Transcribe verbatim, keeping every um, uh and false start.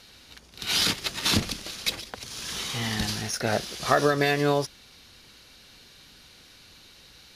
And it's got hardware manuals.